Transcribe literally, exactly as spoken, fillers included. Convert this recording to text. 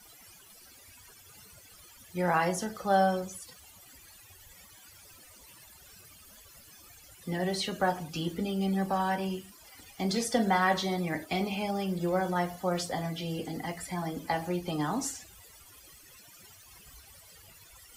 Your eyes are closed. Notice your breath deepening in your body, and just imagine you're inhaling your life force energy and exhaling everything else.